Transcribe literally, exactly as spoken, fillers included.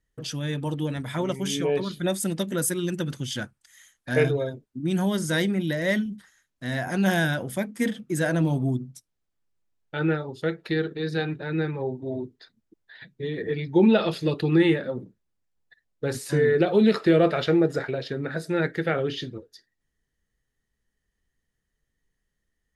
شويه برضو انا بحاول اخش يعتبر في ماشي. نفس نطاق الاسئله اللي انت بتخشها. آه حلو أوي. مين هو الزعيم اللي قال آه انا افكر اذا انا موجود؟ أنا أفكر إذا أنا موجود. إيه، الجملة أفلاطونية أوي. بس آه، لا قول لي اختيارات عشان ما تزحلقش، لأن حاسس إن أنا هتكفي على وشي دلوقتي.